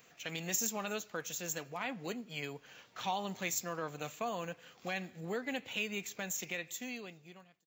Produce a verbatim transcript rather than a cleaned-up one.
I mean, this is one of those purchases that why wouldn't you call and place an order over the phone when we're going to pay the expense to get it to you and you don't have to